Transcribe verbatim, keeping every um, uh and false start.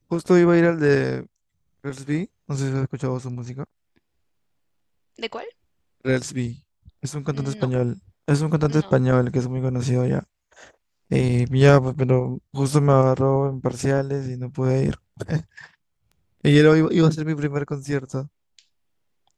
Justo iba a ir al de Relsby, no sé si has escuchado su música. ¿De cuál? Relsby, es un cantante No, español, es un cantante no. español que es muy conocido ya. Eh, ya, pues, pero justo me agarró en parciales y no pude ir. Y era- iba, iba a ser mi primer concierto.